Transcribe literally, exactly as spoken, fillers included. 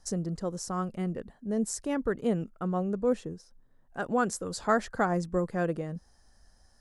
listened until the song ended, and then scampered in among the bushes. At once those harsh cries broke out again.